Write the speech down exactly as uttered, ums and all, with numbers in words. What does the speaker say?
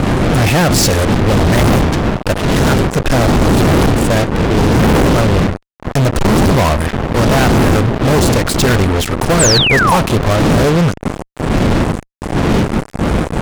I have said, well now, that half the powers are in fact ruled. In the post of honor, or after the most dexterity was required, was occupied by a woman.